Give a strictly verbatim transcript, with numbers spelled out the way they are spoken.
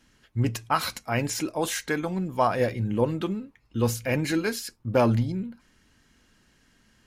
Mit acht Einzelausstellungen war er in London, Los Angeles, Berlin,